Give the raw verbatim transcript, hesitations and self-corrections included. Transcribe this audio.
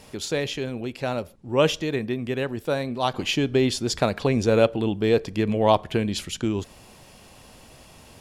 session. We kind of rushed it and didn't get everything like we should be, so this kind of cleans that up a little bit to give more opportunities for schools.